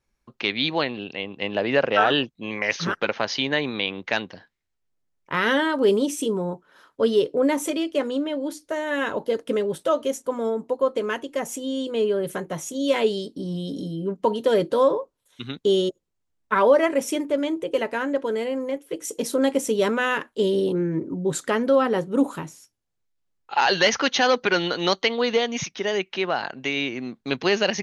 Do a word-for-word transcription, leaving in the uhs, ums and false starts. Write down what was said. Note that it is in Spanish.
que vivo en, en, en la vida Ah, real me ajá. súper fascina y me encanta. Ah, buenísimo. Oye, una serie que a mí me gusta, o que, que me gustó, que es como un poco temática así, medio de fantasía y, y- y un poquito de todo. Ujú. eh, Ahora recientemente que la acaban de poner en Netflix, es una que se llama em, Buscando a las Brujas. Ah, la he escuchado, pero no, no tengo idea ni siquiera de qué va. De, ¿me puedes dar así